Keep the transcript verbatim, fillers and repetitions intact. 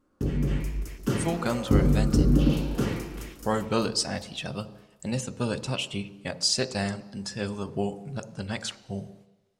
Before guns were invented, throw bullets at each other, and if the bullet touched you, you had to sit down until the, war, the next war.